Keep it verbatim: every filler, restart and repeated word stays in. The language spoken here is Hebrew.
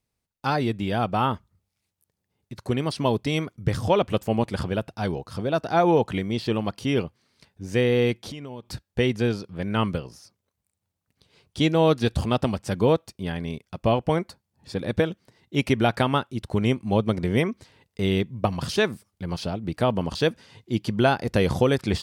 הידיעה הבאה. עדכונים משמעותיים בכל הפלטפורמות לחבילת iWork. חבילת iWork, למי שלא מכיר, זה Keynote, Pages ו-Numbers. Keynote זה תוכנת המצגות, יעני הפאורפוינט של אפל. היא קיבלה כמה עדכונים מאוד מגניבים. במחשב, למשל, בעיקר במחשב, היא קיבלה את היכולת